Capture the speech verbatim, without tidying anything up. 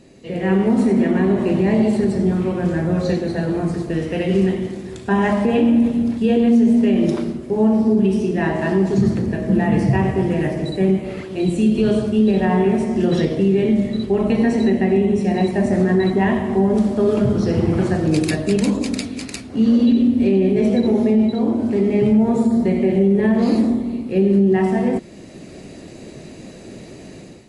Esperamos el llamado que ya hizo el señor gobernador Sergio Salomón Céspedes Peregrina para que quienes estén con publicidad, anuncios espectaculares, carteleras que estén en sitios ilegales, los retiren, porque esta Secretaría iniciará esta semana ya con todos los procedimientos administrativos y eh, en este momento tenemos determinados en las áreas